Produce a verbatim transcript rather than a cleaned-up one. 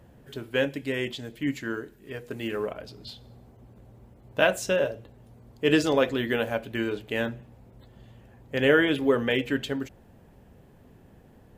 to vent the gauge in the future if the need arises. That said, it isn't likely you're going to have to do this again. In areas where major temperature